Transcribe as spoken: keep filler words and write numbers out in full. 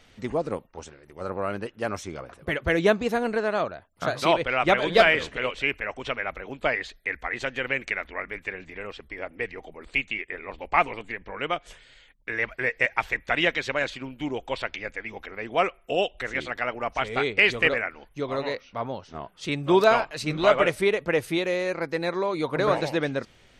veinticuatro, pues el veinticuatro probablemente ya no siga Benzema. Pero, pero ya empiezan a enredar ahora. O sea, no, sí, pero la ya, pregunta ya, es, pero sí, pero escúchame, la pregunta es, el Paris Saint-Germain, que naturalmente en el dinero se pida en medio, como el City, los dopados no tienen problema, le, le, eh, ¿aceptaría que se vaya sin un duro, cosa que ya te digo que le da igual, o querría sí, sacar alguna pasta sí, este yo creo, verano? Yo creo vamos. que, vamos, no. sin duda, no, no, sin duda vale, prefiere, prefiere retenerlo, yo creo, no. antes de vender.